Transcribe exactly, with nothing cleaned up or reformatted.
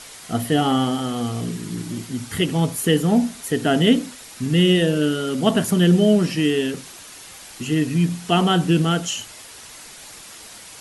a fait un- une très grande saison cette année. Mais euh, moi, personnellement, j'ai, j'ai vu pas mal de matchs